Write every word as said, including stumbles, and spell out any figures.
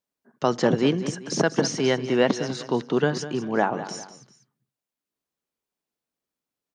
Pels jardins s'aprecien diverses escultures i murals.